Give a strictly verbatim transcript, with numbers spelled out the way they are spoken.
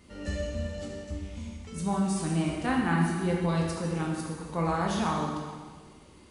Zvoni soneta naziv je poetsko-dramskog kolaža od